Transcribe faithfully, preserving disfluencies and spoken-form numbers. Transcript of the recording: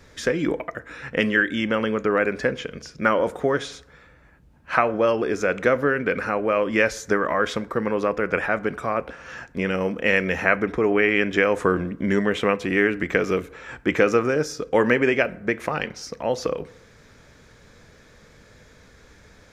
say you are, and you're emailing with the right intentions. Now, of course, how well is that governed, and how well, yes, there are some criminals out there that have been caught, you know, and have been put away in jail for numerous amounts of years because of because of this, or maybe they got big fines also.